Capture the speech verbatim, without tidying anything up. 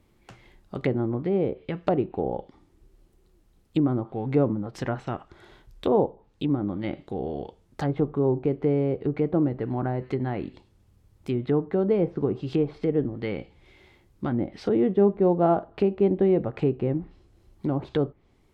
わけなので、やっぱりこう今のこう業務の辛さと今のねこう退職を受けて受け止めてもらえてないっていう状況ですごい疲弊してるので、まあねそういう状況が経験といえば経験の人